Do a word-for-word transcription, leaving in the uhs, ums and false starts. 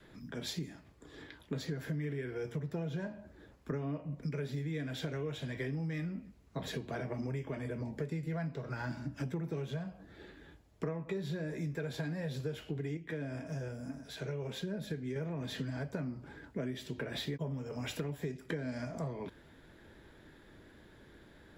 Garcia. La seva família era de Tortosa, però residien a Saragossa en aquell moment. El seu pare va morir quan era molt petit i van tornar a Tortosa. Però el que és interessant és descobrir que Saragossa s'havia relacionat amb l'aristocràcia, com ho demostra el fet que el